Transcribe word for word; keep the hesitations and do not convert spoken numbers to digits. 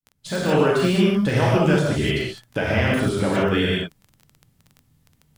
sent over a team to help investigate the Ham's discovery.